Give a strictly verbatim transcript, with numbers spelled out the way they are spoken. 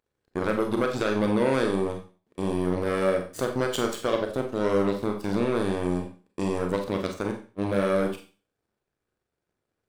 C'est vrai, donc deux matchs ils arrivent maintenant et, et on a cinq matchs à faire maintenant pour lancer notre saison et, et voir ce qu'on va faire cette année. On a